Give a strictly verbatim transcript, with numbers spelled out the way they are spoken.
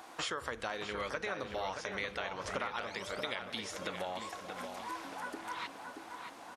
not sure if I died anywhere else. I think on the boss I may have died once, but I, I don't think so. I think I beasted the boss.